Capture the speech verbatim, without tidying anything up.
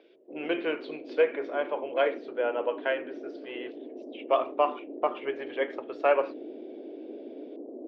'n Mittel zum Zweck ist, einfach um reich zu werden, aber kein Business wie spa fach fachspezifisch extra für Cyber